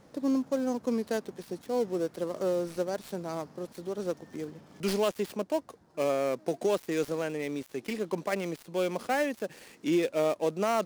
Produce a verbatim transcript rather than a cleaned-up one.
Та монопольного комітету, після цього буде завершена процедура закупівлі. Дуже ласий шматок, покоси і озеленення міста. Кілька компаній між собою махаються, і одна